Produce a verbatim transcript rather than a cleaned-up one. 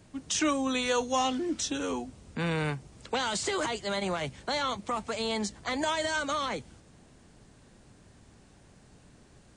Truly a one, too. Hmm. Well, I still hate them anyway. They aren't proper Ians, and neither am I.